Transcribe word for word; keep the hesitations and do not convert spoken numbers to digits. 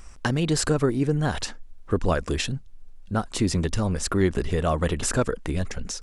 "I may discover even that," replied Lucian, not choosing to tell Miss Greaves that he had already discovered the entrance.